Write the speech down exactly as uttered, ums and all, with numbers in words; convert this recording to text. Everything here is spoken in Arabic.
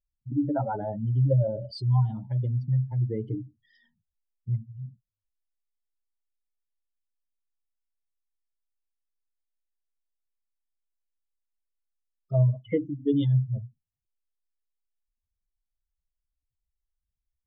تيجي تلعب على نجيل صناعي او حاجه. انا سمعت حاجه زي كده يعني. اه تحس الدنيا اسهل.